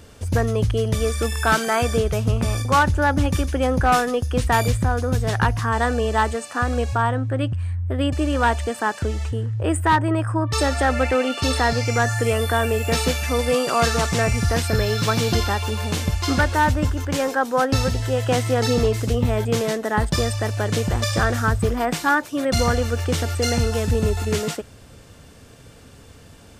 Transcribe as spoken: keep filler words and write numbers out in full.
बनने के लिए शुभकामनाएं दे रहे हैं। गौरतलब है कि प्रियंका और निक की शादी साल दो हज़ार अठारह में राजस्थान में पारंपरिक रीति रिवाज के साथ हुई थी। इस शादी ने खूब चर्चा बटोरी थी। शादी के बाद प्रियंका अमेरिका शिफ्ट हो गई और वे अपना अधिकतर समय वहीं बिताती हैं। बता दें कि प्रियंका बॉलीवुड की एक ऐसी अभिनेत्री हैं जिन्हें अंतर्राष्ट्रीय स्तर पर भी पहचान हासिल है। साथ ही वे बॉलीवुड की सबसे महंगी अभिनेत्रियों में से